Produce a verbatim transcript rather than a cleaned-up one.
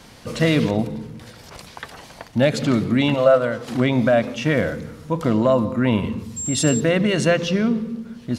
A table next to a green leather wingback chair. Booker loved green. He said, "Baby, is that you?"